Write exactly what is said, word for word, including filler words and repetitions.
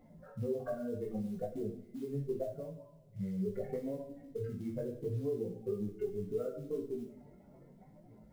nuevos canales de comunicación. Y en este caso, eh, lo que hacemos es utilizar este nuevo producto cultural tipo